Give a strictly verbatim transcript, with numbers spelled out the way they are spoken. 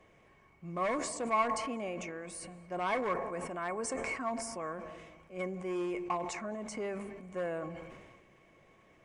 Most of our teenagers that I worked with, and I was a counselor in the alternative, the